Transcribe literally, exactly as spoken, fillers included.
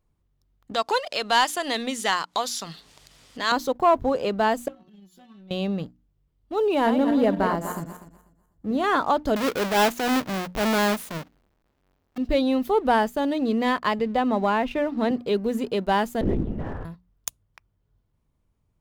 Dɔkono ebaasa na midzi a ɔsom, nanso kɔɔpoo ebaasa nso mmee me. Mo nuanom yɛ baasa. Nea a ɔtɔ do ebaasa no mpɛ m'asɛm. Mpanyimfo baasa no nyinaa adeda ma wɔahwere hɔn egudzi ebaasa no nyinaa.